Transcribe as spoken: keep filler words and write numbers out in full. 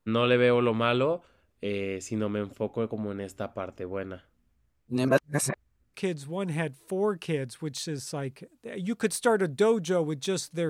no le veo lo malo, eh, sino me enfoco como en esta parte buena. Kids, one had four kids, which is like, you could start a dojo with just their